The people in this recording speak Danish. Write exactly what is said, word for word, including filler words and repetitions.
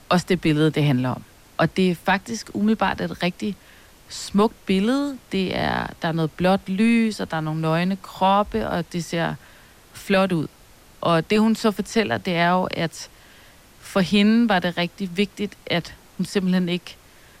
også det billede, det handler om. Og det er faktisk umiddelbart et rigtig smukt billede. Det er, der er noget blåt lys, og der er nogle nøgne kroppe, og det ser flot ud. Og det, hun så fortæller, det er jo, at for hende var det rigtig vigtigt, at hun simpelthen ikke